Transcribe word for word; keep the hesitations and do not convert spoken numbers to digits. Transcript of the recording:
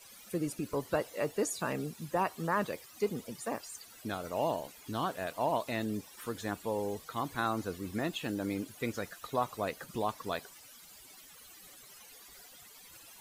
for these people. But at this time, that magic didn't exist. Not at all. Not at all. And for example, compounds, as we've mentioned, I mean, things like clock-like, block-like.